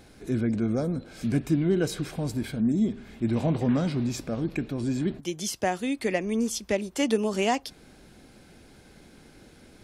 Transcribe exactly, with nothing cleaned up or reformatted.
évêque de Vannes, d'atténuer la souffrance des familles et de rendre hommage aux disparus de quatorze dix-huit. Des disparus que la municipalité de Mauréac